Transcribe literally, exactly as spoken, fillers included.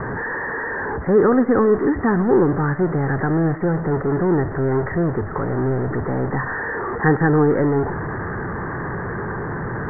Ei olisi ollut yhtään hullumpaa siteerata myös joidenkin tunnettujen kriitikkojen mielipiteitä. Hän sanoi ennen